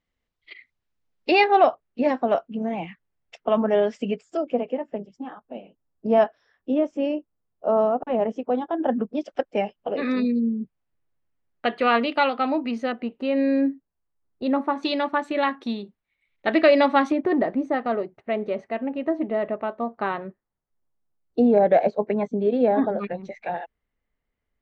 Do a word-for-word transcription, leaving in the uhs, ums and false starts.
Iya kalau iya kalau gimana ya, kalau modal segitu tuh kira-kira franchise-nya apa ya? Ya iya sih, eee, apa ya, resikonya kan redupnya cepet ya kalau itu. Mhm. Kecuali kalau kamu bisa bikin inovasi-inovasi lagi. Tapi kalau inovasi itu ndak bisa kalau franchise, karena kita sudah ada patokan. Iya, ada S O P-nya sendiri ya kalau Mhm. franchise kan.